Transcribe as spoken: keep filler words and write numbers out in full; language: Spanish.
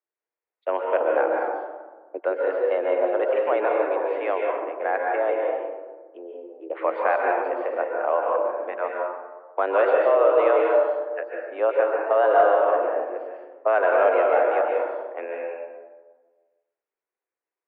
somos perdonados. Entonces, en el catolicismo hay una combinación de gracia y, y, y de forzarnos a hacer la obra. Pero cuando es todo Dios, entonces Dios hace toda la obra, entonces toda la gloria va a Dios. En,